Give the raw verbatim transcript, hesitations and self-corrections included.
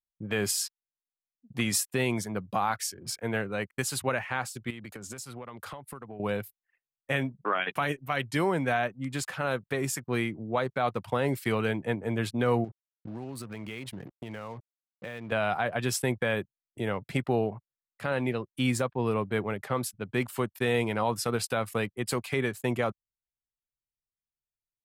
this these things into boxes, and they're like, this is what it has to be because this is what I'm comfortable with. And right. by by doing that, you just kind of basically wipe out the playing field, and and, and there's no rules of engagement, you know? And uh, I, I just think that, you know, people kind of need to ease up a little bit when it comes to the Bigfoot thing and all this other stuff. Like, it's okay to think out